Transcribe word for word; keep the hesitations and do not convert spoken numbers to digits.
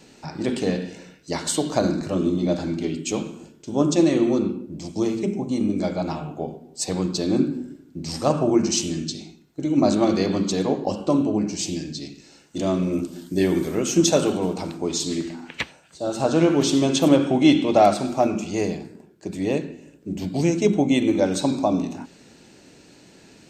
이렇게 약속하는 그런 의미가 담겨 있죠. 두 번째 내용은 누구에게 복이 있는가가 나오고, 세 번째는 누가 복을 주시는지, 그리고 마지막 네 번째로 어떤 복을 주시는지, 이런 내용들을 순차적으로 담고 있습니다. 자, 사 절을 보시면 처음에 복이 있도다 선포한 뒤에 그 뒤에 누구에게 복이 있는가를 선포합니다.